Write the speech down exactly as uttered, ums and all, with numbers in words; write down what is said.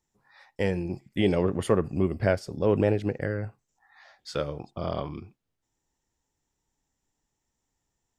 And, you know, we're, we're sort of moving past the load management era. So, um,